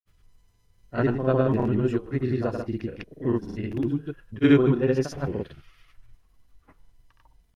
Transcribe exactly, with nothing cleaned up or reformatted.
Indépendamment des mesures prises des articles onze et douze, deux modèles s'affrontent.